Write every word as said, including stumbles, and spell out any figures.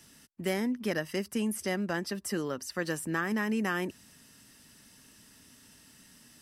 Then get a fifteen stem bunch of tulips for just nine ninety-nine.